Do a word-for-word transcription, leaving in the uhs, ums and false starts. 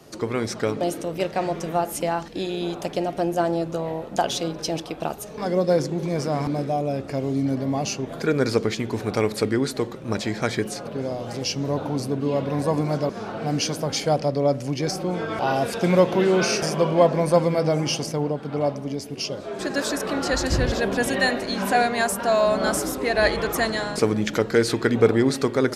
Skowrońska. Jest to wielka motywacja i takie napędzanie do dalszej ciężkiej pracy. Nagroda jest głównie za medale Karoliny Domaszuk. Trener zapaśników metalowca Białystok Maciej Hasiec, która w zeszłym roku zdobyła brązowy medal na Mistrzostwach Świata do lat dwudziestu, a w tym roku już zdobyła brązowy medal Mistrzostw Europy do lat dwudziestu trzech. Przede wszystkim cieszę się, że prezydent i całe miasto nas wspiera i docenia. Zawodniczka K S U Kaliber Białystok